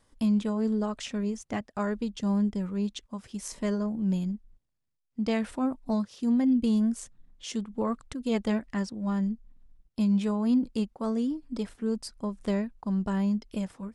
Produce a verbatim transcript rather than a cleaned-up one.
enjoy luxuries that are beyond the reach of his fellow men. Therefore, all human beings should work together as one, enjoying equally the fruits of their combined effort.